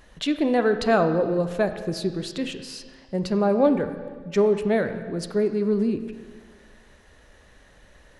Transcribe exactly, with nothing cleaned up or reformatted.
But you can never tell what will affect the superstitious, and to my wonder, George Merry was greatly relieved.